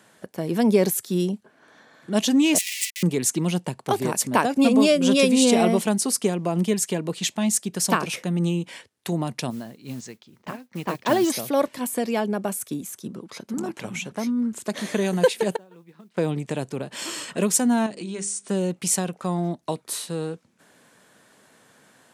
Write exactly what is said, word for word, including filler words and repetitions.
tej węgierski. Znaczy nie jest angielski, może tak powiedzmy. O, tak, tak. tak? No nie, bo nie, rzeczywiście nie, nie. albo francuski, albo angielski, albo hiszpański to są tak. troszkę mniej tłumaczone języki. Tak, tak, nie tak, tak ale już Florka serial na baskijski był przetłumaczony. No proszę, tam w takich rejonach świata lubią twoją literaturę. Roxana jest pisarką od